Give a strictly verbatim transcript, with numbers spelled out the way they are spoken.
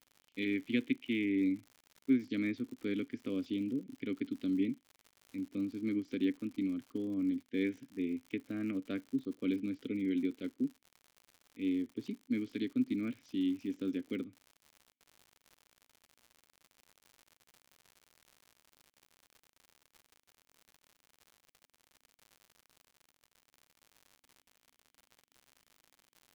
Eh, fíjate que pues ya me desocupé de lo que estaba haciendo y creo que tú también. Entonces me gustaría continuar con el test de qué tan otakus o cuál es nuestro nivel de otaku. Eh, pues sí, me gustaría continuar si, si estás de acuerdo.